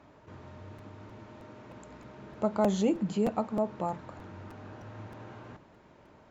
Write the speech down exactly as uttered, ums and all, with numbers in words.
покажи где аквапарк